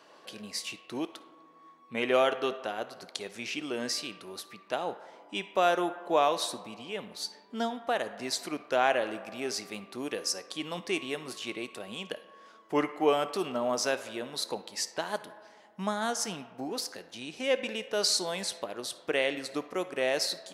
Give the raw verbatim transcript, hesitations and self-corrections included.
Aquele instituto, melhor dotado do que a vigilância do hospital, e para o qual subiríamos, não para desfrutar alegrias e venturas a que não teríamos direito ainda, porquanto não as havíamos conquistado, mas em busca de reabilitações para os prélios do progresso que